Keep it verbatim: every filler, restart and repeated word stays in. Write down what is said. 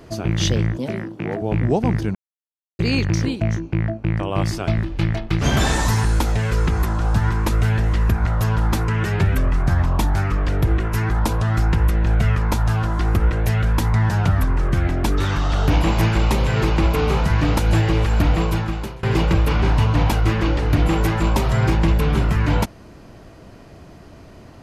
Šetnja. U ovom, u ovom trenutku. Priču. Talasanje.